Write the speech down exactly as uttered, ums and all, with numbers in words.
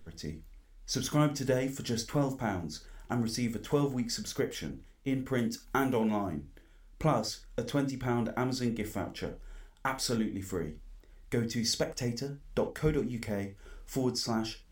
Subscribe today for just twelve pounds and receive a twelve-week subscription in print and online, plus a twenty pounds Amazon gift voucher, absolutely free. Go to spectator.co.uk forward slash